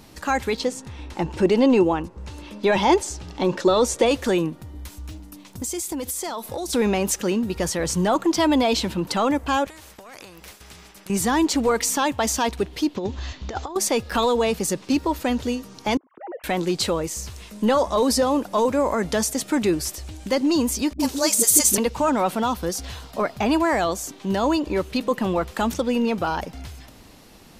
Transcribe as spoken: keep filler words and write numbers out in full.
cartridges and put in a new one. Your hands and clothes stay clean. The system itself also remains clean because there is no contamination from toner powder or ink. Designed to work side by side with people, the Osé ColorWave is a people-friendly and friendly choice. No ozone, odor or dust is produced. That means you can place the system in the corner of an office or anywhere else, knowing your people can work comfortably nearby.